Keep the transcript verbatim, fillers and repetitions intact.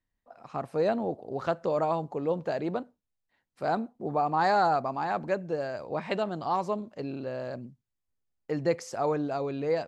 حرفيا، وخدت وراهم كلهم تقريبا، فاهم؟ وبقى معايا بقى معايا بجد واحده من اعظم الديكس او ال او اللي هي